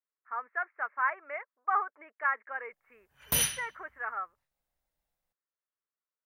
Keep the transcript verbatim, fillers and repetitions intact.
हम सब सफाई में बहुत नीक काज करैत छी। से खुश रहब।